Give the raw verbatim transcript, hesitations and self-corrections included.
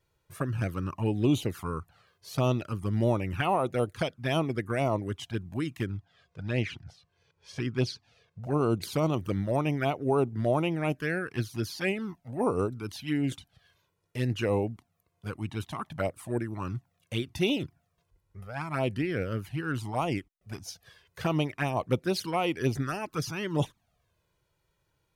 from heaven, O Lucifer, son of the morning. How art thou cut down to the ground, which did weaken the nations? See, this word, son of the morning, that word morning right there is the same word that's used in Job that we just talked about, forty-one eighteen. That idea of here's light that's coming out, but this light is not the same